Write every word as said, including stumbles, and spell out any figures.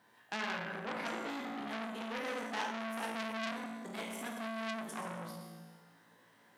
Um, we're hoping, you know, get rid of that month, that month, the next month, it's ours.